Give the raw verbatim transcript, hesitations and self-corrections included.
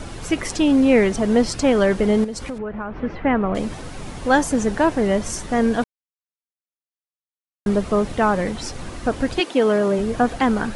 Sixteen years had Miss Taylor been in Mister Woodhouse's family, less as a governess than a friend of both daughters, but particularly of Emma.